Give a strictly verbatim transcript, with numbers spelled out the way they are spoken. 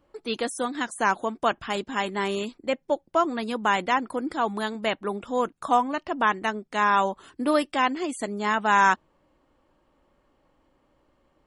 ตีกระทรวงรักษาความปลอดภัยภายในได้ปกป้องนโยบายด้านคนเข้าเมืองแบบลงโทษของรัฐบาลดังกล่าวโดยการให้สัญญาว่า